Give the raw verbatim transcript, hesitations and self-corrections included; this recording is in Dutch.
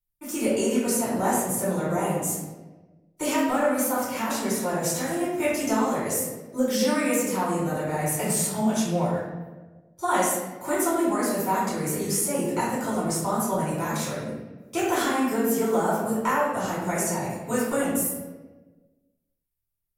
fifty to eighty percent less than similar brands. They have buttery soft cashmere sweaters starting at fifty dollars, luxurious Italian leather bags, and so much more. Plus, Quince only works with factories that use safe, ethical, and responsible manufacturing. Get the high-end goods you'll love without the high price tag with Quince.